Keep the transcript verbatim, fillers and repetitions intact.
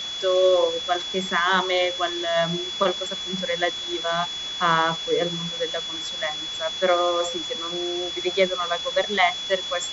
qualche esame, qual, qualcosa appunto relativa a, al mondo della consulenza, però sì, se non vi richiedono la cover letter, questo